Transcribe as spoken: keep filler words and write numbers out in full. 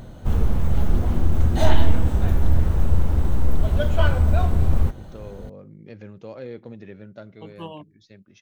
È venuto, eh, come dire, è venuto anche, anche più semplice.